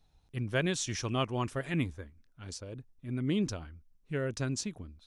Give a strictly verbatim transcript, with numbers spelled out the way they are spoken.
"In Venice you shall not want for anything," I said. "In the meantime, here are ten sequins."